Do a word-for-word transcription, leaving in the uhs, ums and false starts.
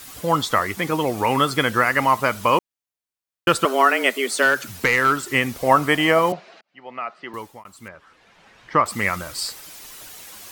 porn star. You think a little Rona's going to drag him off that boat? Just a warning, if you search bears in porn video, you will not see Roquan Smith. Trust me on this.